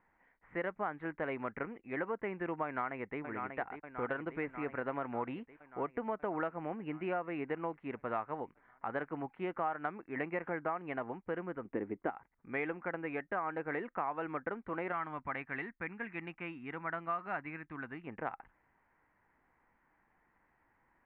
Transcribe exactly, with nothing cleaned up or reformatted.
சிறப்பு அஞ்சல் தலை மற்றும் எழுபத்தைந்து ரூபாய் நாணயத்தை வெளியிட்டார். தொடர்ந்து பேசிய பிரதமர் மோடி, ஒட்டுமொத்த உலகமும் இந்தியாவை எதிர்நோக்கி இருப்பதாகவும் அதற்கு முக்கிய காரணம் இளைஞர்கள்தான் எனவும் பெருமிதம் தெரிவித்தார். மேலும் கடந்த எட்டு ஆண்டுகளில் காவல் மற்றும் துணை ராணுவ படைகளில் பெண்கள் எண்ணிக்கை இருமடங்காக அதிகரித்துள்ளது என்றார்.